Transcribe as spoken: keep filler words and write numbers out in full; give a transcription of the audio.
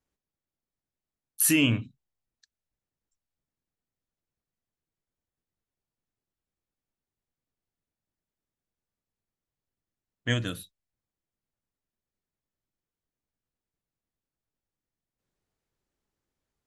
Sim, meu Deus.